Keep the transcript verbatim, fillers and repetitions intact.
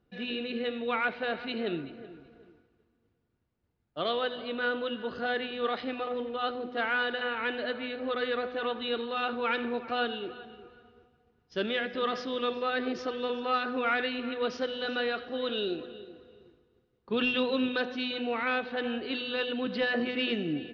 دينهم وعفافهم. روى الإمام البخاري رحمه الله تعالى عن أبي هريرة رضي الله عنه قال: سمعت رسول الله صلى الله عليه وسلم يقول: كل أمتي معافى إلا المجاهرين.